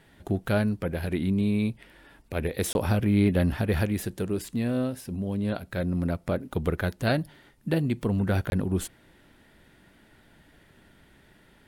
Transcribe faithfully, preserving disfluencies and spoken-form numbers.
Lakukan pada hari ini, pada esok hari dan hari-hari seterusnya, semuanya akan mendapat keberkatan dan dipermudahkan urusan.